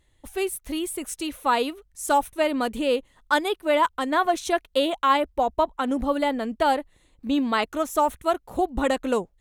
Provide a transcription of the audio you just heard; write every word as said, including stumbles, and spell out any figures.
Office three sixty five सॉफ्टवेअरमध्ये अनेक वेळा अनावश्यक एआय पॉपअप अनुभवल्यानंतर मी मायक्रोसॉफ्टवर खूप भडकलो.